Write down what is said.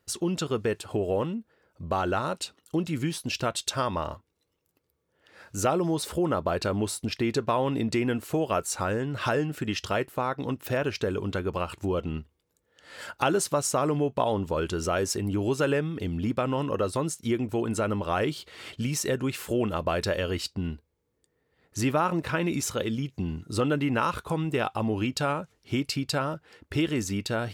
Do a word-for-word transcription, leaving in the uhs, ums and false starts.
das untere Bet Horon, Baalat und die Wüstenstadt Tamar. Salomos Fronarbeiter mussten Städte bauen, in denen Vorratshallen, Hallen für die Streitwagen und Pferdeställe untergebracht wurden. Alles, was Salomo bauen wollte, sei es in Jerusalem, im Libanon oder sonst irgendwo in seinem Reich, ließ er durch Fronarbeiter errichten. Sie waren keine Israeliten, sondern die Nachkommen der Amoriter, Hethiter, Peresiter,